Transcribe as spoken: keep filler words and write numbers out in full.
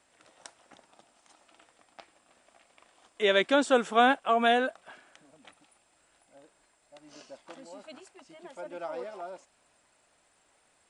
Et avec un seul frein, Armel. Je me suis fait disputer. Si tu freines de l'arrière, là...